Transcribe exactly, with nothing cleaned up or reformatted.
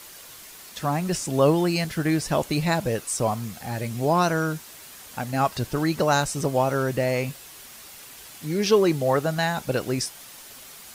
trying to slowly introduce healthy habits. So I'm adding water. I'm now up to three glasses of water a day. Usually more than that, but at least